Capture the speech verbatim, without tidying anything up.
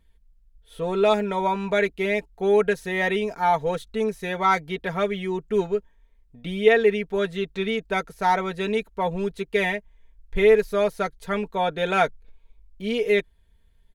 सोलह नवम्बरकेँ code sharing आ hosting सेवा गिटहब यूट्यूब डीएल रिपॉजिटरी तक सार्वजनिक पहुँचकेँ फेरसँ सक्षम कऽ देलक, ई एक